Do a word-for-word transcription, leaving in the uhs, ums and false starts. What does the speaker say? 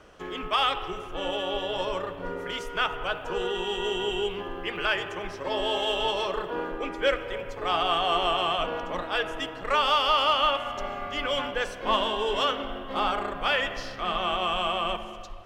In Baku vor fließt nach Batum im Leitungsrohr und wird im Traktor als die Kraft, die nun des Bauern Arbeit schafft.